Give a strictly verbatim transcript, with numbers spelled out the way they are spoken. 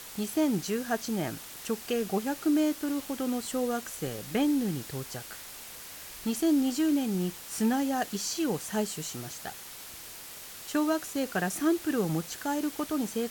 にせんじゅうはちねん、直径ごひゃくメートルほどの小惑星ベンヌに到着。にせんにじゅうねんに砂や石を採取しました。小惑星からサンプルを持ち帰ることに成